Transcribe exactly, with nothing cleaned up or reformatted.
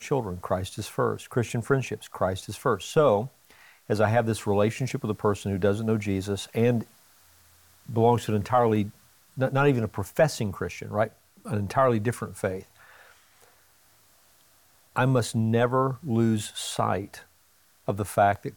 children, Christ is first. Christian friendships, Christ is first. So, as I have this relationship with a person who doesn't know Jesus and belongs to an entirely, not, not even a professing Christian, right? An entirely different faith, I must never lose sight of the fact that